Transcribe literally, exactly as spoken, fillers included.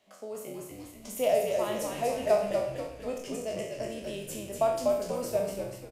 causes to say a fine, so how the government would consider alleviating the burden for those women